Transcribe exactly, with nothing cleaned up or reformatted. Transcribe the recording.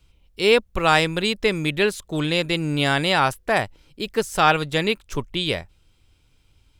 एह् प्राइमरी ते मिडल स्कूलें दे ञ्याणें आस्तै इक सार्वजनक छुट्टी ऐ।